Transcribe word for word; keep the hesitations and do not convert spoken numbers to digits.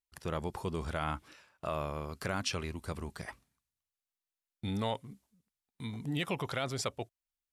ktorá v obchodoch hrá, kráčali ruka v ruke? No, niekoľkokrát sme sa